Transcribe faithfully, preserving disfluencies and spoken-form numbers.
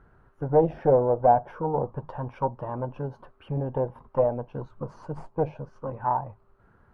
The ratio of actual or potential damages to punitive damages was suspiciously high.